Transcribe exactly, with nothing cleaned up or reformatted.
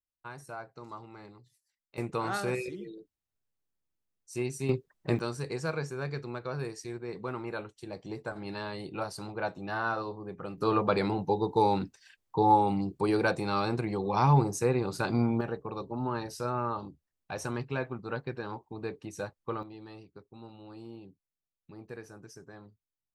Ah, exacto, más o menos. Ah, Entonces, sí. sí, sí. Entonces, esa receta que tú me acabas de decir de, bueno, mira, los chilaquiles también hay, los hacemos gratinados, de pronto los variamos un poco con, con pollo gratinado adentro. Y yo, wow, en serio, o sea, me recordó como a esa, a esa mezcla de culturas que tenemos de quizás Colombia y México. Es como muy, muy interesante ese tema.